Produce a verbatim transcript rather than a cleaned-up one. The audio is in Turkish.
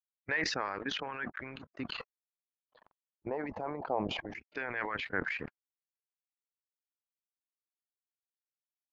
Neyse abi, sonraki gün gittik. Ne vitamin kalmış vücutta ne başka bir şey.